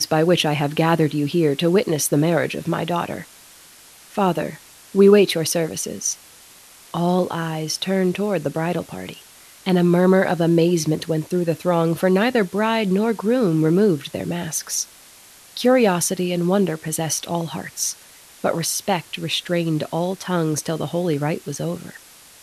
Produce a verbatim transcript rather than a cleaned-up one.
by which I have gathered you here to witness the marriage of my daughter. Father, we wait your services." All eyes turned toward the bridal party, and a murmur of amazement went through the throng, for neither bride nor groom removed their masks. Curiosity and wonder possessed all hearts, but respect restrained all tongues till the holy rite was over.